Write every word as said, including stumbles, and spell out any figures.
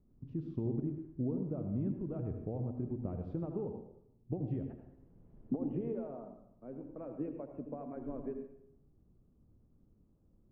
sobre o andamento da reforma tributária. Senador, bom dia. Bom dia, mais um prazer participar mais uma vez